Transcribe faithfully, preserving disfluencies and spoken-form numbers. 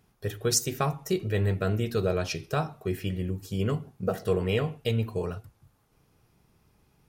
Per questi fatti venne bandito dalla città coi figli Luchino, Bartolomeo e Nicola.